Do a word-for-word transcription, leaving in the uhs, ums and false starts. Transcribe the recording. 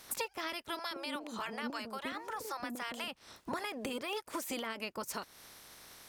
अस्ति कार्यक्रममा मेरो भर्ना भएको राम्रो समाचारले मलाई धेरै खुसी लागेको छ।